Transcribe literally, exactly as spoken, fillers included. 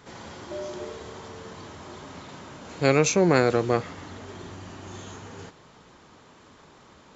хорошо моя раба